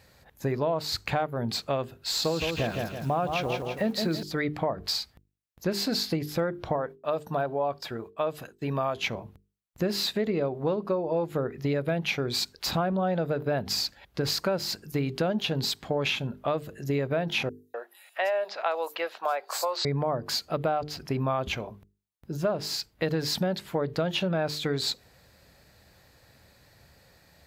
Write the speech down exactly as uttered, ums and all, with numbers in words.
The Lost Caverns of Xochitl module into three parts. This is the third part of my walkthrough of the module. This video will go over the adventure's timeline of events, discuss the dungeons portion of the adventure, and I will give my closing remarks about the module. Thus, it is meant for dungeon masters